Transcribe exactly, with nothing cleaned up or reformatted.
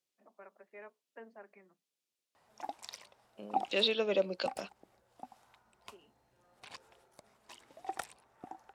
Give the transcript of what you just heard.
pero, pero prefiero pensar que no. Yo sí lo veré muy capaz. Sí.